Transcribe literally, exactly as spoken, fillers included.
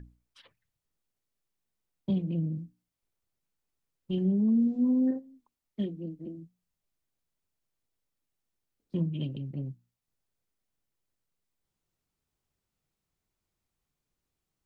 うんうん。うーん。うんうんうん。うんうんうんうん。